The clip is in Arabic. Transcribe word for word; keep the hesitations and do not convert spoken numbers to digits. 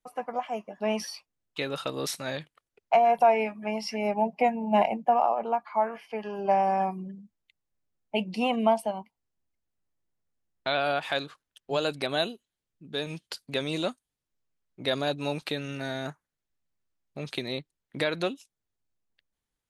خلصت كل حاجة، ماشي. كده خلصنا ايه. آه طيب ماشي، ممكن انت بقى اقول لك حرف ال آم، الجيم مثلا. آه حلو. ولد جمال، بنت جميلة، جماد ممكن آه ممكن ايه، جردل.